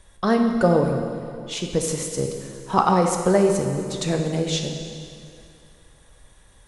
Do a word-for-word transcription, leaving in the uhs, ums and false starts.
I'm going, she persisted, her eyes blazing with determination.